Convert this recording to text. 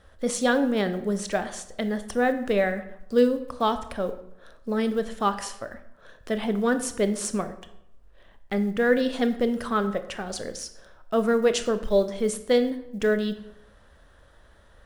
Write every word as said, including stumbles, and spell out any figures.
This young man was dressed in a threadbare blue cloth coat lined with fox fur that had once been smart, and dirty hempen convict trousers, over which were pulled his thin, dirty